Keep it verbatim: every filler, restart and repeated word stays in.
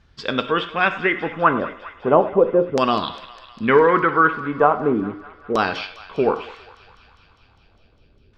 And the first class is April twentieth, so don't put this one off. neurodiversity dot me slash course.